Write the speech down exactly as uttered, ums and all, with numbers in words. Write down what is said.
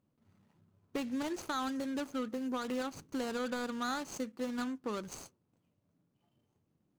Pigments found in the fruiting body of Scleroderma citrinum pers.